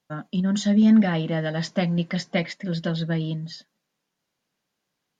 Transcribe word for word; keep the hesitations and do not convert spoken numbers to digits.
I no en sabien gaire, de les tècniques tèxtils dels veïns.